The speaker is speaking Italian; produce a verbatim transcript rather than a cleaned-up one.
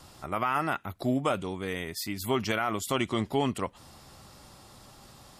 a La Habana, a Cuba, dove si svolgerà lo storico incontro